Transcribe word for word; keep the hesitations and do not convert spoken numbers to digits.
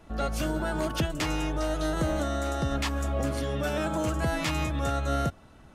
Dazu memur candi mana, ujung memur naik mana.